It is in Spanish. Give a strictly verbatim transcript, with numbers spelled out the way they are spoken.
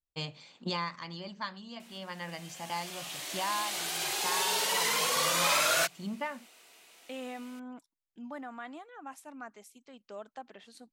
Y a, a nivel familia, ¿qué van a organizar algo especial, algún asado, alguna comida distinta? Em, bueno, mañana va a ser matecito y torta, pero yo